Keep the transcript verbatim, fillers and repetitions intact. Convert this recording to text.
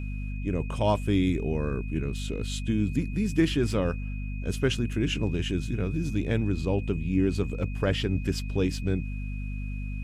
you know, coffee or, you know, stews. These dishes are, especially traditional dishes, you know, this is the end result of years of oppression, displacement,